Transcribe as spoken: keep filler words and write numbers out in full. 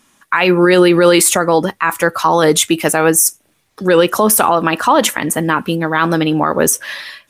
I really, really struggled after college because I was really close to all of my college friends, and not being around them anymore was